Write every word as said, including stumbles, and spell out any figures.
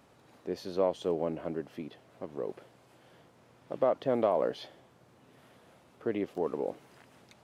This is also one hundred feet of rope. About ten dollars. Pretty affordable.